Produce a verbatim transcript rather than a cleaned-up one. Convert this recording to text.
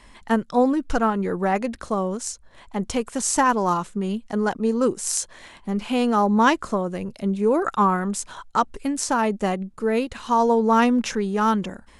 and only put on your ragged clothes, and take the saddle off me, and let me loose, and hang all my clothing and your arms up inside that great hollow lime tree yonder.